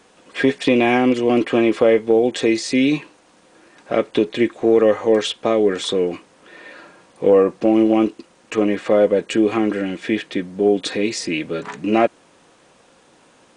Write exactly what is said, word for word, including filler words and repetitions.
fifteen amps, one hundred twenty-five volts A C, up to three quarter horsepower, so or zero point one two five at two hundred fifty volts A C, but not